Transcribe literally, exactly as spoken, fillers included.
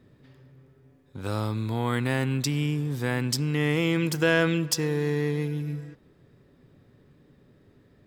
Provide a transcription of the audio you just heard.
The morn and eve, and named them day.